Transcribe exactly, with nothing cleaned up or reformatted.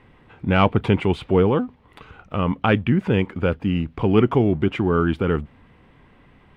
Now, potential spoiler. Um, I do think that the political obituaries that have